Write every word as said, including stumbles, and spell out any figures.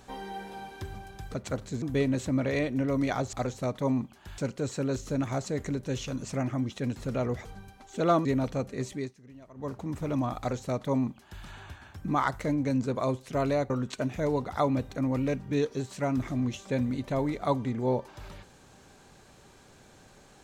قصرت بين سمرئ نلومي عز أرستاتهم سرت سلسة حاسة كلتشن إسران حموشتن استدالو سلام زيناتات إس بي إس تقرين يقربوا لكم فلما أرستاتهم مع كان جنزب أستراليا كرلت أنحي وقعوا متن ولد بإسران حموشتن مئتاوي أو ديلو